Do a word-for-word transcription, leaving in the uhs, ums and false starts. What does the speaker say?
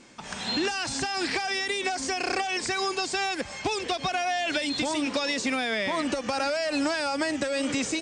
La San Javierina cerró el segundo set. Punto para Abel, veinticinco a diecinueve. Punto para Abel, nuevamente veinticinco.